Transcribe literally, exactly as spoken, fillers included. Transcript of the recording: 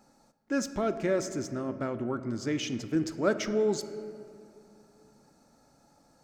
This podcast is not about organizations of intellectuals,